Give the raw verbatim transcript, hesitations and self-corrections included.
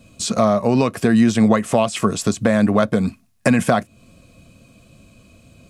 Uh, oh, look, they're using white phosphorus, this banned weapon. And in fact,